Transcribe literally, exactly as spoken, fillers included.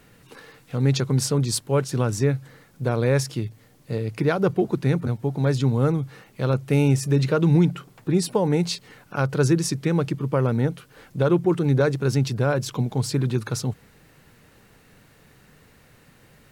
Realmente a Comissão de Esportes e Lazer da Alesc, é, criada há pouco tempo, né, um pouco mais de um ano, ela tem se dedicado muito, principalmente a trazer esse tema aqui para o Parlamento, dar oportunidade para as entidades como o Conselho de Educação